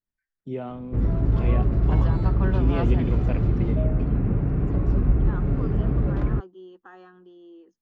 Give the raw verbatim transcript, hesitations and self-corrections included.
Yang kayak, oh gini aja di dokter gitu jadinya. Sebenarnya aku lihat kemarin lagi tayang di